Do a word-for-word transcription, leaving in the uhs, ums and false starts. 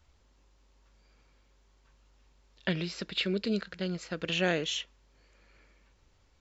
алиса почему ты никогда не соображаешь